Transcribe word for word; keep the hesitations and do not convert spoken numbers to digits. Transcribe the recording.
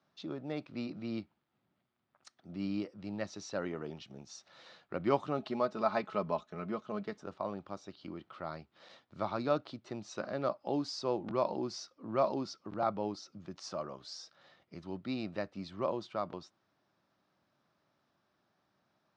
she would make the the the the necessary arrangements. Rabbi Yochanan kimat elahai krabach, and Rabbi Yochanan would get to the following pasuk, he would cry, V'haya ki timsaena oso ra'os ra'os rabos vitzaros. It will be that these ra'os rabos